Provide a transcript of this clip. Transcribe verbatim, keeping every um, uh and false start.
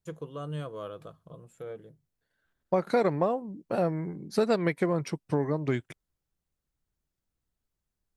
kullanıyor bu arada. Onu söyleyeyim. Bakarım ama ben zaten Mac'e ben çok program da